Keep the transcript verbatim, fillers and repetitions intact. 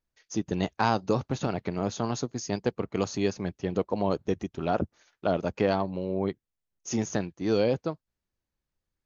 Si tenés a dos personas que no son lo suficiente, ¿por qué lo sigues metiendo como de titular? La verdad queda muy sin sentido esto.